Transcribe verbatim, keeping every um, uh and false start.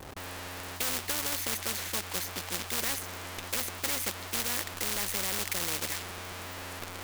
En todos estos focos y culturas es perceptiva la cerámica negra.